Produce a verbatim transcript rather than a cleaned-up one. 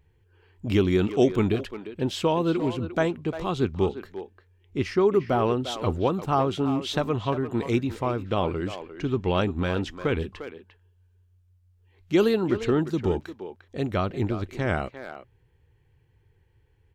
Gillian opened it and saw that it was a bank deposit book. It showed a balance of one thousand seven hundred eighty-five dollars to the blind man's credit. Gillian returned the book and got into the cab.